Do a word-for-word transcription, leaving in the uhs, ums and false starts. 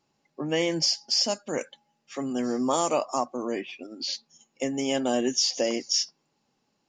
remains separate from the Ramada operations in the United States.